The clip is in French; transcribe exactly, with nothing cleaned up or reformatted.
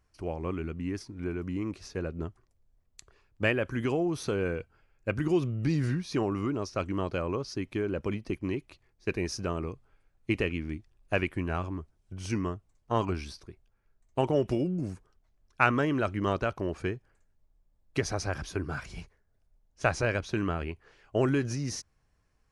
histoire-là, le lobbyisme, le lobbying qui se fait là-dedans. Ben, la plus grosse, euh, la plus grosse bévue, si on le veut, dans cet argumentaire-là, c'est que la Polytechnique, cet incident-là, est arrivé avec une arme dûment enregistrée. Donc, on prouve, à même l'argumentaire qu'on fait, que ça sert absolument à rien. Ça sert absolument à rien. On le dit ici.